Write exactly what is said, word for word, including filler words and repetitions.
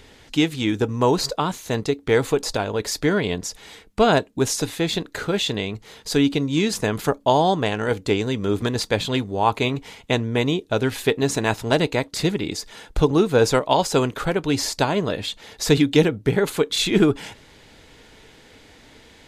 give you the most authentic barefoot style experience, but with sufficient cushioning so you can use them for all manner of daily movement, especially walking and many other fitness and athletic activities. Paluvas are also incredibly stylish, so you get a barefoot shoe